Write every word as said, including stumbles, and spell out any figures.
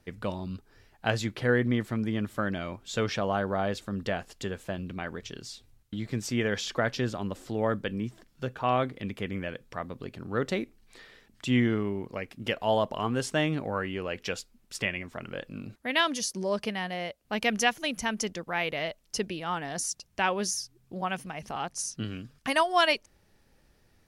Gom, as you carried me from the inferno, so shall I rise from death to defend my riches. You can see there's scratches on the floor beneath the cog, indicating that it probably can rotate. Do you like get all up on this thing, or are you like just standing in front of it? And right now I'm just looking at it. Like, I'm definitely tempted to ride it, to be honest. That was one of my thoughts. Mm-hmm. I don't want it